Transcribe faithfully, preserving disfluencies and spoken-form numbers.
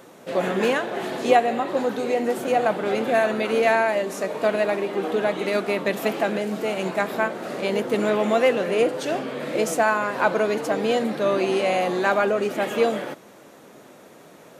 Economía y además, como tú bien decías, la provincia de Almería, el sector de la agricultura creo que perfectamente encaja en este nuevo modelo. De hecho, ese aprovechamiento y la valorización